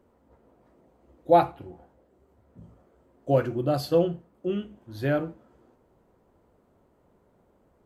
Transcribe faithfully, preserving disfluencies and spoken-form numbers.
quatro. Código da ação um zero